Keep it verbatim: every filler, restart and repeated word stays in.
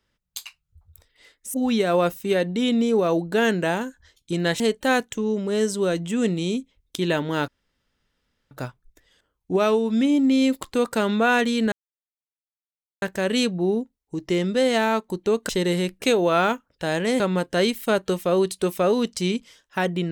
Siku ya wafiadini wa Uganda ina tarehe tatu mwezi wa Juni kila mwaka. Waumini kutoka mbali na karibu hutembea kutoka sherehekewa tarehe kama taifa tofauti tofauti hadi